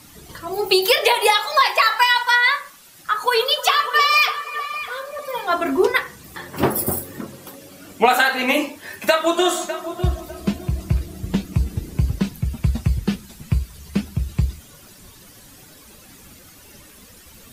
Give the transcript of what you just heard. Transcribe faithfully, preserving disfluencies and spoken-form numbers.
Kamu pikir jadi aku nggak capek apa? Aku ini capek. Kamu tuh yang nggak berguna. Mulai saat ini kita putus. Kita putus.